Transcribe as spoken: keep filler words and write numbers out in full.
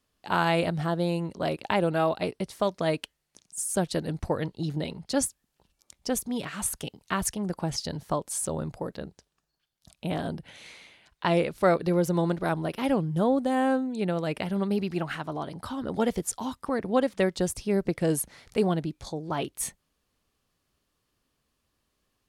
I am having like, I don't know, I, it felt like such an important evening. Just, just me asking, asking the question felt so important. And I, for, there was a moment where I'm like, I don't know them, you know, like, I don't know, maybe we don't have a lot in common. What if it's awkward? What if they're just here because they want to be polite?